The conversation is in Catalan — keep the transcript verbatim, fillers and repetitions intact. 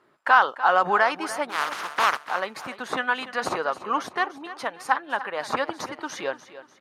Cal elaborar i dissenyar el suport a la institucionalització del clúster mitjançant la creació d'institucions.